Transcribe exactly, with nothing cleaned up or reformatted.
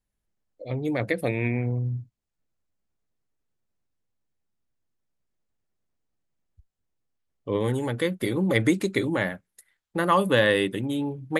Ờ, nhưng mà cái phần ừ, nhưng mà cái kiểu mày biết cái kiểu mà nó nói về tự nhiên mấy